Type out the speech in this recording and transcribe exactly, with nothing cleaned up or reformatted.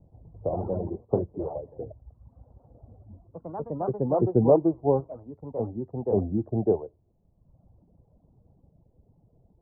So I'm going to just put it here like this. If the numbers, if the numbers, if the numbers work, work and you can do and it. You can do and it. You can do it.